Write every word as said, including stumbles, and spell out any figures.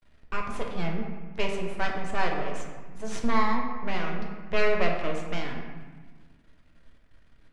Opposite him, facing slightly sideways, is a small, round, very red-faced man.